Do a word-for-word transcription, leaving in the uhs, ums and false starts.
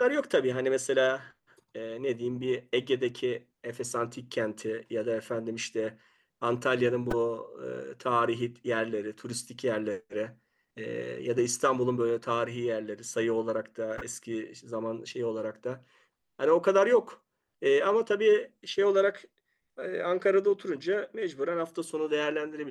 zorluklar yok tabii. Hani mesela e, ne diyeyim, bir Ege'deki Efes Antik Kenti ya da efendim işte Antalya'nın bu e, tarihi yerleri, turistik yerleri e, ya da İstanbul'un böyle tarihi yerleri, sayı olarak da eski zaman şey olarak da hani o kadar yok. E, ama tabii şey olarak e, Ankara'da oturunca mecburen hafta sonu